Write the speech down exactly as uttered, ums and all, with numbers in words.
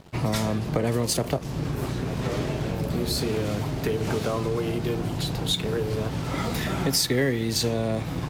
um, but everyone stepped up. You see uh, David go down the way he did. How scary is that? It's scary. He's uh,